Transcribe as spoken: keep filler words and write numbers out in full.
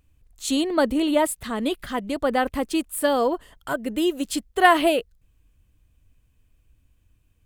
चीनमधील या स्थानिक खाद्यपदार्थाची चव अगदी विचित्र आहे.